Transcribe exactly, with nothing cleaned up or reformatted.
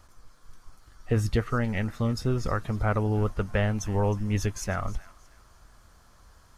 His differing influences are compatible with the band's world music sound.